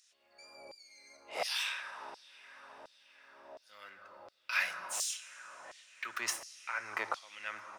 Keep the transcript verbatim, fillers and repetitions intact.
Ja. Und eins. Du bist angekommen am